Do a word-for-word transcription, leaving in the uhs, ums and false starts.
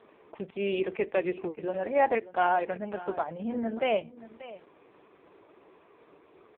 굳이 이렇게까지 조기를 해야 될까 이런 생각도 많이 했는데